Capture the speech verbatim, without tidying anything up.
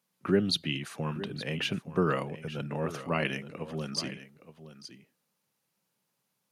Grimsby formed an ancient borough in the North Riding of Lindsey.